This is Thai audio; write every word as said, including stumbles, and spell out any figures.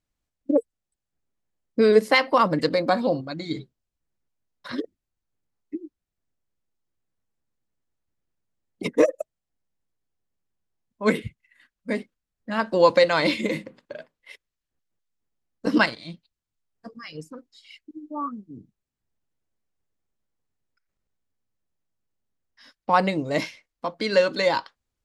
คือแซ่บกว่ามันจะเป็นประถมมาดิอุ้ยเฮ้ยน่ากลัวไปหน่อยสมัยสมัยสักช่วงปหนึ่งเลยป๊อปปี้เลิฟเลยอ่ะ